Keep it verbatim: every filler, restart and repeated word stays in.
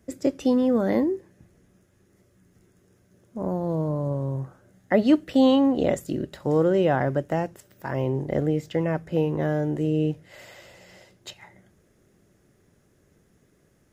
Just a teeny one. Oh, are you peeing? Yes, you totally are, but that's fine. At least you're not peeing on the